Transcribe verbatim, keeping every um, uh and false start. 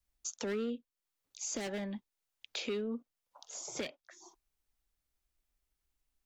three, seven, two, six.